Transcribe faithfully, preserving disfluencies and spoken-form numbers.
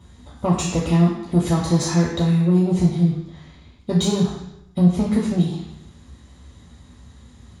faltered the Count, who felt his heart die away within him. Adieu, and think of me.